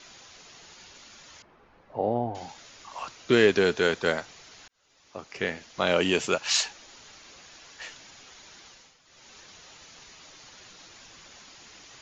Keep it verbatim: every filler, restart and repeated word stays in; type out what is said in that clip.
哦，对对对对，OK，蛮有意思的。